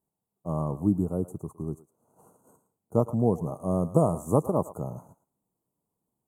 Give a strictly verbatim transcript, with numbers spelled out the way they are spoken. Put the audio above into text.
выбирайте, так сказать, как можно. Да, затравка.